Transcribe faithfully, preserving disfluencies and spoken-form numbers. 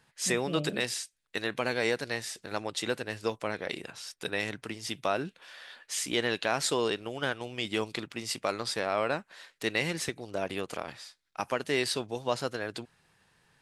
Segundo, Ok. tenés en el paracaídas tenés, en la mochila tenés dos paracaídas. Tenés el principal. Si en el caso de en una en un millón que el principal no se abra, tenés el secundario otra vez. Aparte de eso, vos vas a tener tu